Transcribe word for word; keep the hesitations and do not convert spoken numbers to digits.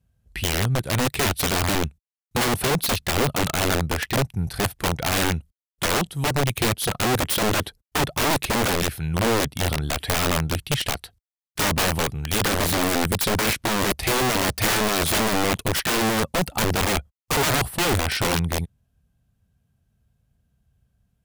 Pierre mit einer Kerze daheim. Man fand sich dann an einem bestimmten Treffpunkt ein. Dort wurde die Kerze angezündet und alle Kinder liefen nur mit ihren Laternen durch die Stadt. Dabei wurden Lieder gesungen, wie zum Beispiel Laterne, Laterne, Sonnenmond und Sterne und andere, aber auch vorher schon ging